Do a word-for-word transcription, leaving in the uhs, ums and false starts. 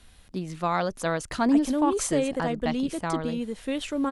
These varlets are as cunning as foxes, I can only say that I believe it to be the first romantic